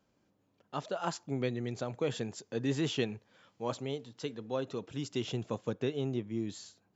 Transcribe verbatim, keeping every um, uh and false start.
After asking Benjamin some questions, a decision was made to take the boy to a police station for further interviews.